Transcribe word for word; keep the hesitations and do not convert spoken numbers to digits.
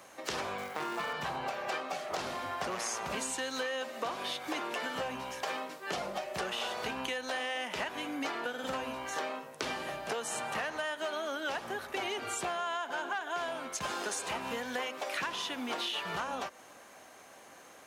Das bissele Borscht mit Kreut, das Stickele Hering mit Bräut, das Tellerl Rettich mit Salz, das Täpfele Kasche mit Schmalz.